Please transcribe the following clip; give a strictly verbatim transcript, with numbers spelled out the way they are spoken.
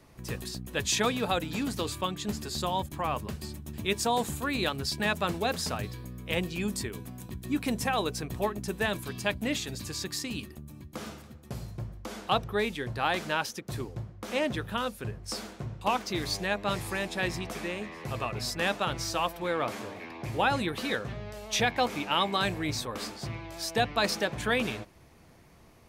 tips that show you how to use those functions to solve problems. It's all free on the Snap-on website and YouTube. You can tell it's important to them for technicians to succeed. Upgrade your diagnostic tool and your confidence. Talk to your Snap-on franchisee today about a Snap-on software upgrade. While you're here, check out the online resources, step-by-step training,